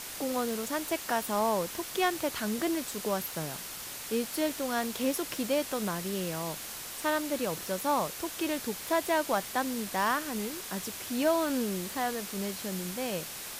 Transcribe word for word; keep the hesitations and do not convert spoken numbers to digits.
공원으로 산책 가서 토끼한테 당근을 주고 왔어요. 일주일 동안 계속 기대했던 날이에요. 사람들이 없어서 토끼를 독차지하고 왔답니다 하는 아주 귀여운 사연을 보내주셨는데